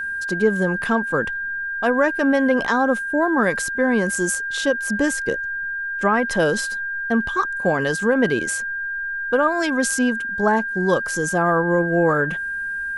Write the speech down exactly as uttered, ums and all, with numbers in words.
to give them comfort by recommending out of former experiences ship's biscuit, dry toast, and popcorn as remedies, but only received black looks as our reward.